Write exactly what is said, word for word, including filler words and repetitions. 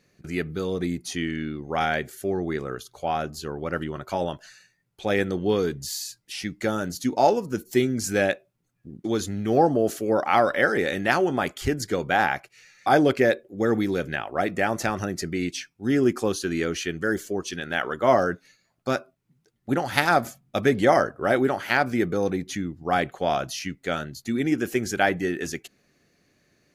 the ability to ride four-wheelers, quads, or whatever you want to call them, play in the woods, shoot guns, do all of the things that was normal for our area. And now when my kids go back, I look at where we live now, right? Downtown Huntington Beach, really close to the ocean, very fortunate in that regard. But we don't have a big yard, right? We don't have the ability to ride quads, shoot guns, do any of the things that I did as a kid.